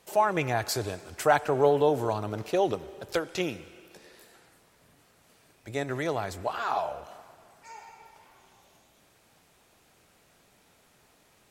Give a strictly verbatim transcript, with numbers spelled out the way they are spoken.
Farming accident. A tractor rolled over on him and killed him at thirteen. Began to realize, wow,